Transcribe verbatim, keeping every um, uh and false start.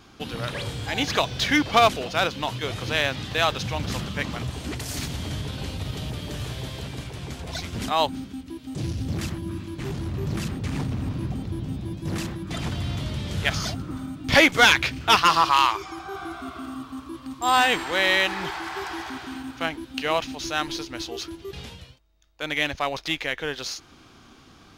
We'll do it. And he's got two purples. That is not good because they are, they are the strongest of the Pikmin. Oh. Yes. Payback! Ha ha ha ha! I win! Thank God for Samus's missiles. Then again, if I was D K, I could have just